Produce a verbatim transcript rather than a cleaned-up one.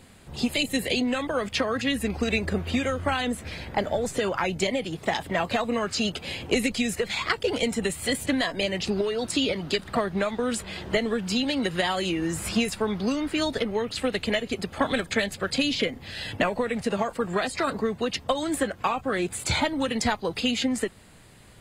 He faces a number of charges, including computer crimes and also identity theft. Now, Calvin Ortiq is accused of hacking into the system that managed loyalty and gift card numbers, then redeeming the values. He is from Bloomfield and works for the Connecticut Department of Transportation. Now, according to the Hartford Restaurant Group, which owns and operates ten Wooden Tap locations that